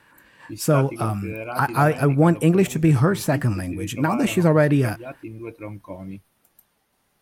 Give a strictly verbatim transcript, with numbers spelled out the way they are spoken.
So um, I, I want English to be her second language. Now that she's already a